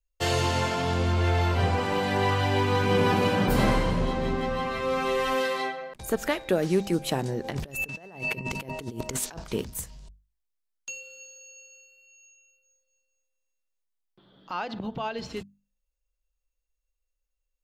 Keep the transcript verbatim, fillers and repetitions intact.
Subscribe to our YouTube channel and press the bell icon to get the latest updates. आज भोपाल स्थित